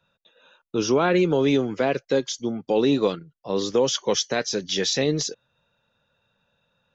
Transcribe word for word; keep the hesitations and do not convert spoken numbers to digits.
L'usuari movia un vèrtex d'un polígon, els dos costats adjacents.